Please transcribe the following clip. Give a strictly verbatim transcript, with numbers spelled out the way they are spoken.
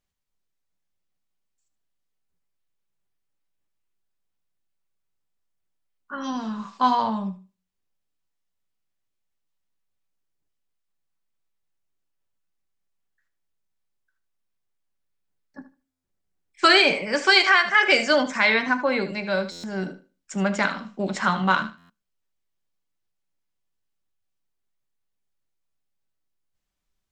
啊，哦，所以所以他他给这种裁员，他会有那个就是怎么讲补偿吧？